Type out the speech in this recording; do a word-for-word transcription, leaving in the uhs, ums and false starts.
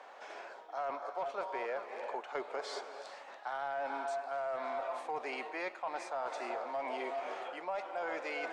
Um, a bottle of beer called Hopus, and um, for the beer connoisseur among you, you might know the